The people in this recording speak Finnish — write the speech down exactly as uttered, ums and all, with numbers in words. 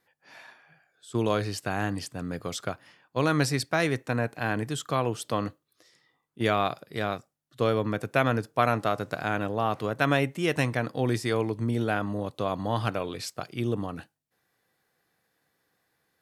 suloisista äänistämme, koska olemme siis päivittäneet äänityskaluston ja, ja toivomme, että tämä nyt parantaa tätä äänen laatua. Ja tämä ei tietenkään olisi ollut millään muotoa mahdollista ilman